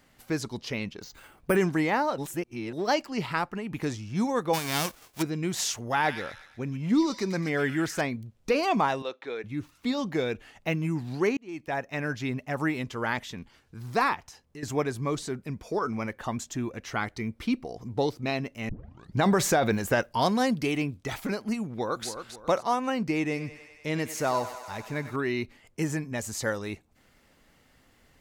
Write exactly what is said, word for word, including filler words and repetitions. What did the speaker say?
physical changes. But in reality, it's likely happening because you are going out with a new swagger. When you look in the mirror, you're saying, damn, I look good. You feel good, and you radiate that energy in every interaction. That is what is most important when it comes to attracting people, both men and women. Number seven is that online dating definitely works, works but works. online dating in itself, I can agree, isn't necessarily